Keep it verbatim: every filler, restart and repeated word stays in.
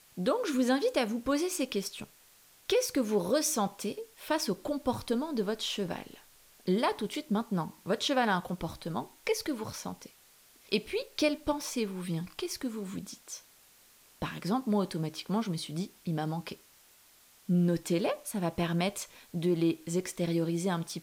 Donc, je vous invite à vous poser ces questions. Qu'est-ce que vous ressentez face au comportement de votre cheval ? Là, tout de suite, maintenant, votre cheval a un comportement, qu'est-ce que vous ressentez ? Et puis, quelle pensée vous vient ? Qu'est-ce que vous vous dites ? Par exemple, moi, automatiquement, je me suis dit, il m'a manqué. Notez-les, ça va permettre de les extérioriser un petit